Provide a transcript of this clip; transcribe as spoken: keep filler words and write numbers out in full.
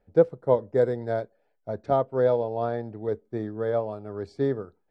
difficult getting that uh, top rail aligned with the rail on the receiver.